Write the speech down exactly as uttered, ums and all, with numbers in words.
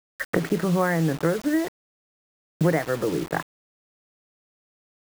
the people who are in the throes of it would ever believe that.